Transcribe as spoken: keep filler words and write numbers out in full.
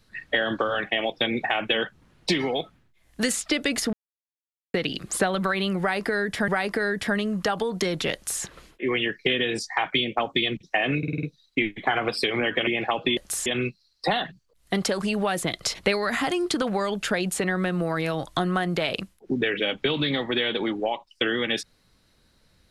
Aaron Burr and Hamilton had their duel. The Styptics City celebrating Riker, turn, Riker turning double digits. When your kid is happy and healthy in ten, you kind of assume they're going to be in healthy in ten. Until he wasn't. They were heading to the World Trade Center Memorial on Monday. There's a building over there that we walked through, and it's